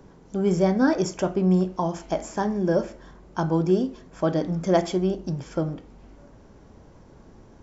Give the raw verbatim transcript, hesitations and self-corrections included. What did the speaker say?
Louisiana IS dropping Me off At Sunlove Abode For The Intellectually Infirmed